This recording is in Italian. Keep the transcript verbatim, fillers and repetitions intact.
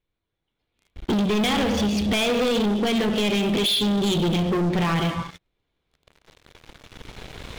Il denaro si spese in quello che era imprescindibile comprare.